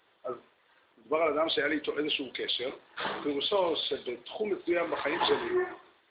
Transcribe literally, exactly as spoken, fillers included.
אז מדובר על אדם שהיה לי איתו איזשהו קשר, פירושו שבתחום מסוים בחיים שלי